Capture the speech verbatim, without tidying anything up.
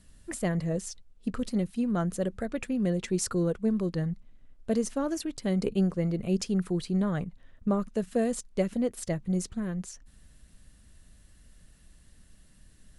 Sandhurst, he put in a few months at a preparatory military school at Wimbledon, but his father's return to England in eighteen forty-nine marked the first definite step in his plans.